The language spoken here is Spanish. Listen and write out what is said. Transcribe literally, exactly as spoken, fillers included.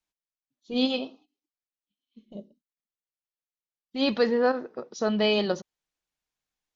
Sí, sí, pues esas son de los